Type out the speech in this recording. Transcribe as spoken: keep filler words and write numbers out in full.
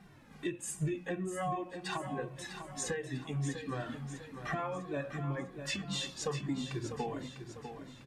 It's the emerald tablet, said the Englishman, proud that he might teach something to the boy.